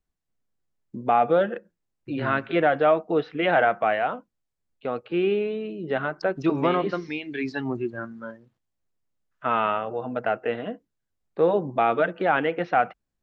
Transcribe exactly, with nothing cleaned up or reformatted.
बाबर यहाँ हम्म। के राजाओं को इसलिए हरा पाया क्योंकि जहां तक जो वन मेरी ऑफ द स- मेन रीजन मुझे जानना है। हाँ वो हम बताते हैं। तो बाबर के आने के साथ